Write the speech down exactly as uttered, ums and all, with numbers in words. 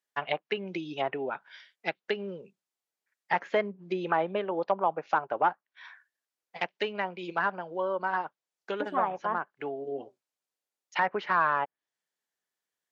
นาง acting ดีไงดูอะ acting accent ดีไหมไม่รู้ต้องลองไปฟัง แต่ว่า acting นางดีมาก นางเวอร์มาก ก็เลผู้ชยลายองเสปล่า? มัครดู ใช่ผู้ชาย